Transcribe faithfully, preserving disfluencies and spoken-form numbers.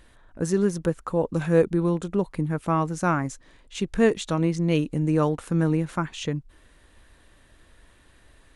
As Elizabeth caught the hurt, bewildered look in her father's eyes, she perched on his knee in the old familiar fashion.